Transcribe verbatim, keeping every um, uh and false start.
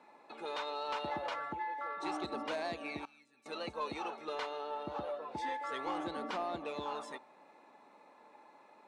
Just get the baggies until they call you the plug. Say one's in a condo, say